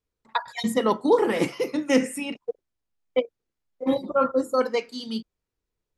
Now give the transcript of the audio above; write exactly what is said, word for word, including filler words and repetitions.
¿A quién se le ocurre decir que un profesor de química